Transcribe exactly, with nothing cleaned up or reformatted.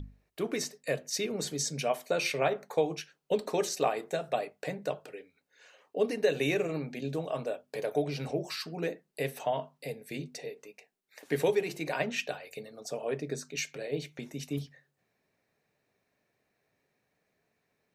Du bist Erziehungswissenschaftler, Schreibcoach und Kursleiter bei Pentaprim und in der Lehrerinnenbildung an der Pädagogischen Hochschule F H N W tätig. Bevor wir richtig einsteigen in unser heutiges Gespräch, bitte ich dich,